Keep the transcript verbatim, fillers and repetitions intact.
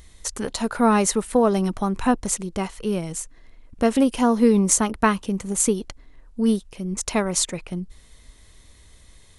that her cries were falling upon purposely deaf ears, Beverly Calhoun sank back into the seat, weak and terror-stricken.